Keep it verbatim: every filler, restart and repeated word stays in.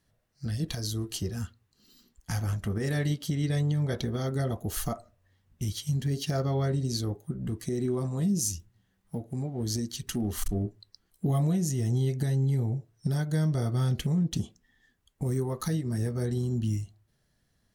naye tazuukira. Abantu beeraliikirira nnyo nga tebaagala kufa, ekintu ekyabawaliriza okudduka eri Wamwezi okumubuuza ekituufu. Wamwezi yanyiiga nnyo n'agamba abantu nti oyo Wakayima yabalimbye.